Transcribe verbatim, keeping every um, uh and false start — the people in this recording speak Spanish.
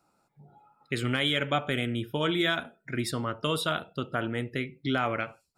Es una hierba perennifolia, rizomatosa, totalmente glabra.